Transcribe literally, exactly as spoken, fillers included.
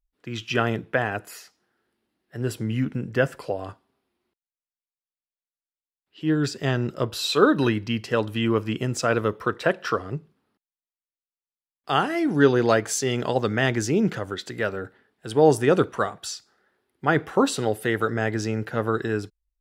these giant bats, and this mutant Deathclaw. Here's an absurdly detailed view of the inside of a Protectron. I really like seeing all the magazine covers together, as well as the other props. My personal favorite magazine cover is